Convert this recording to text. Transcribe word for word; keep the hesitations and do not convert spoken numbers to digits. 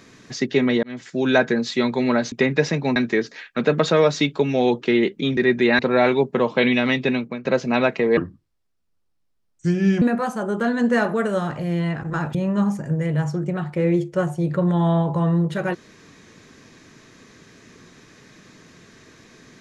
así que me llamen full la atención, como las intentas encontrar. ¿No te ha pasado así como que interés de encontrar algo, pero genuinamente no encuentras nada que ver? Sí, me pasa, totalmente de acuerdo. Eh, Vikingos, de las últimas que he visto, así como con mucha calidad.